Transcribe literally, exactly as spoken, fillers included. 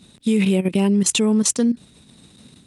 You here again, Mister Ormiston?